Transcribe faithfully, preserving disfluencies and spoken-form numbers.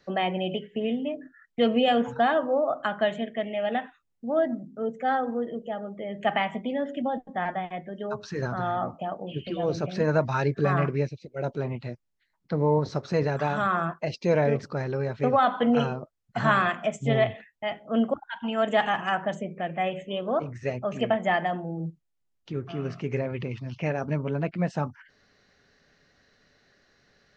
Magnetic field जो भी है उसका, वो आकर्षण करने वाला, वो उसका वो क्या बोलते हैं, कैपेसिटी ना उसकी बहुत ज्यादा है। तो जो सबसे ज्यादा है, आ, क्या उसको क्योंकि क्या वो बोलते सबसे हैं। ज्यादा भारी प्लेनेट भी हाँ है, सबसे बड़ा प्लेनेट है, तो वो सबसे ज्यादा हाँ। तो एस्टेरॉइड्स को कह लो या तो फिर वो अपने, आ, हाँ हाँ एस्टर मून। उनको अपनी ओर जा- आ- आकर्षित करता है, इसलिए वो उसके एग्जैक्टली, पास ज्यादा मून। क्योंकि हाँ। उसकी ग्रेविटेशनल, खैर आपने बोला ना कि मैं सब